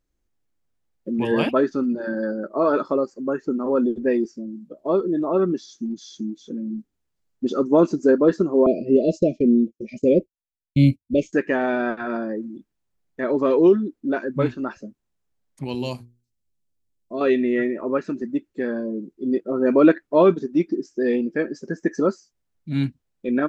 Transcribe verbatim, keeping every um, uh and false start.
ان والله. بايثون اه آه، لا خلاص بايثون هو اللي دايس يعني. اه لان ار مش مش مش يعني مش ادفانسد زي بايثون. هو هي اسرع في ال- في الحسابات، مم. بس ك يعني كاوفر اول لا مم. بايثون احسن. والله. اه يعني يعني بايثون بتديك آه، ان آه، زي ما بقول لك اه بتديك است- يعني فاهم statistics بس. مم. انما